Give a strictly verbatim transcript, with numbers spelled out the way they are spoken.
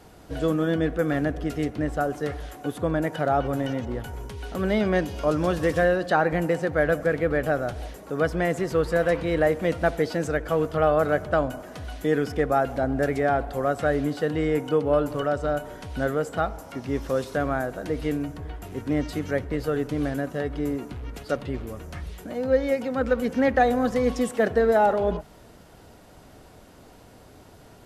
जो उन्होंने मेरे पे मेहनत की थी इतने साल से, उसको मैंने ख़राब होने नहीं दिया। अब नहीं, मैं ऑलमोस्ट देखा जाए तो चार घंटे से पैडअप करके बैठा था, तो बस मैं ऐसे ही सोच रहा था कि लाइफ में इतना पेशेंस रखा हूँ, थोड़ा और रखता हूँ। फिर उसके बाद अंदर गया, थोड़ा सा इनिशियली एक दो बॉल थोड़ा सा नर्वस था क्योंकि फ़र्स्ट टाइम आया था, लेकिन इतनी अच्छी प्रैक्टिस और इतनी मेहनत है कि सब ठीक हुआ। नहीं, वही है कि मतलब इतने टाइमों से ये चीज़ करते हुए आ रहा हूँ।